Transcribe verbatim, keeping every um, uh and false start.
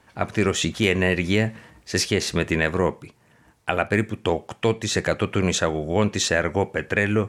από τη ρωσική ενέργεια σε σχέση με την Ευρώπη. Αλλά περίπου το οκτώ τοις εκατό των εισαγωγών της σε αργό πετρέλαιο